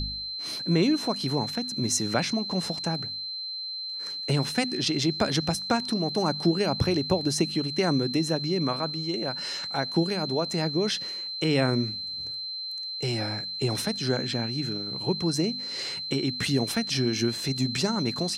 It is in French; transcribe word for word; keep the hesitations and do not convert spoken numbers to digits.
Mais une fois qu'ils voient, en fait, mais c'est vachement confortable. Et en fait, j'ai, j'ai pas, je ne passe pas tout mon temps à courir après les portes de sécurité, à me déshabiller, me rhabiller, à, à courir à droite et à gauche. Et, euh, et, euh, et en fait, je, j'arrive reposé. Et, et puis, en fait, je, je fais du bien à mes consciences.